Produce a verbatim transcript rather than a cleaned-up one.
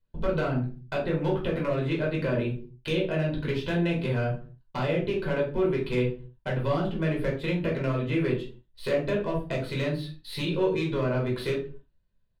ਪ੍ਰਧਾਨ ਅਤੇ ਮੁੱਖ ਟੈਕਨੋਲੋਜੀ ਅਧਿਕਾਰੀ ਕੇ ਅਨੰਤ ਕ੍ਰਿਸ਼ਨਨ ਨੇ ਕਿਹਾ, ਆਈ ਆਈ ਟੀ ਖੜਗਪੁਰ ਵਿਖੇ ਐਡਵਾਂਸਡ ਮੈਨੂਫੈਕਚਰਿੰਗ ਟੈਕਨੋਲੋਜੀ ਵਿੱਚ ਸੈਂਟਰ ਆਫ ਐਕਸੀਲੈਂਸ ਸੀ ਓ ਈ ਦੁਆਰਾ ਵਿਕਸਿਤ